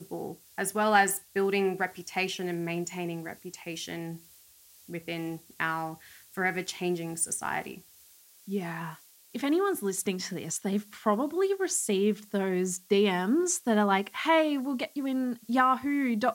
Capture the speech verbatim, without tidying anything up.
as well as building reputation and maintaining reputation within our forever changing society. Yeah. If anyone's listening to this, they've probably received those D Ms that are like, hey, we'll get you in yahoo dot